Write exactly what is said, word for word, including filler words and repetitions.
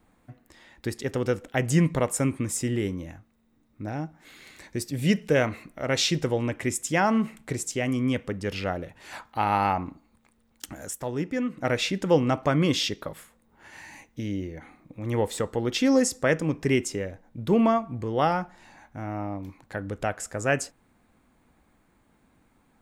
То есть это вот этот один процент населения, да. То есть Витте рассчитывал на крестьян, крестьяне не поддержали, а Столыпин рассчитывал на помещиков. И у него все получилось, поэтому Третья Дума была, э, как бы так сказать,